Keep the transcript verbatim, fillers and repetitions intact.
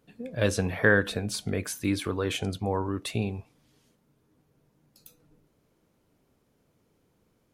as inheritance makes these relations more routine.